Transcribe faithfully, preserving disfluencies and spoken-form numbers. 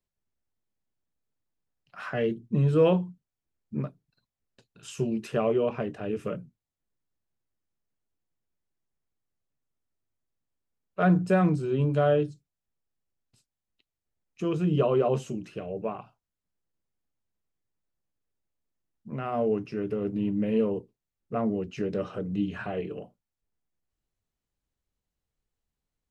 海，你说买薯条有海苔粉，但这样子应该就是摇摇薯条吧？那我觉得你没有让我觉得很厉害哦。